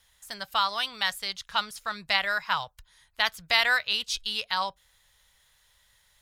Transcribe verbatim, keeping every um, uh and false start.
And the following message comes from BetterHelp. That's Better, H E L P.